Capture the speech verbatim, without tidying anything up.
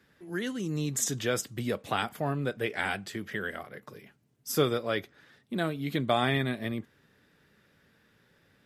really needs to just be a platform that they add to periodically. So that, like, you know, you can buy in at any...